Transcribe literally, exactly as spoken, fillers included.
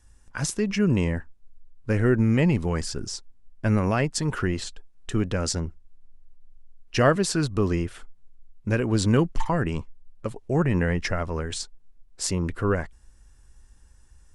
As they drew near, they heard many voices, and the lights increased to a dozen. Jarvis's belief that it was no party of ordinary travelers seemed correct.